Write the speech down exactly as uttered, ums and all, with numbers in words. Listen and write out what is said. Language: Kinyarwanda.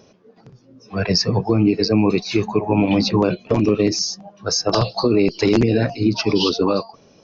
bareze u Bwongereza mu rukiko rwo mu mujyi wa Londres basaba ko leta yemera iyicarubozo bakorewe